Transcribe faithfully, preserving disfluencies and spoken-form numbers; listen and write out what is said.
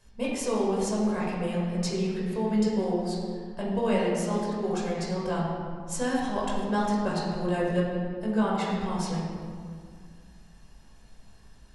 Mix all with some cracker meal until you can form into balls, and boil in salted water until done. Serve hot with melted butter poured over them, and garnish with parsley.